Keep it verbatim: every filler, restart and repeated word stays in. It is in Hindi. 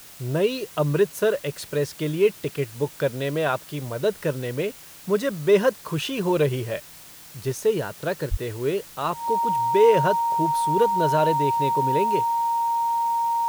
नई अमृतसर एक्सप्रेस के लिए टिकट बुक करने में आपकी मदद करने में मुझे बेहद खुशी हो रही है, जिससे यात्रा करते हुए आपको कुछ बेहद खूबसूरत नज़ारे देखने को मिलेंगे।